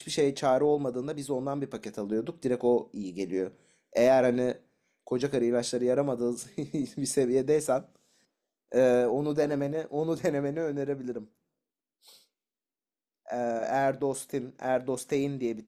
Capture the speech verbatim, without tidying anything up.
hiçbir şeye çare olmadığında biz ondan bir paket alıyorduk. Direkt o iyi geliyor. Eğer hani koca karı ilaçları yaramadığı bir seviyedeysen e, onu denemeni onu denemeni önerebilirim. E, Erdostin, Erdostein diye bir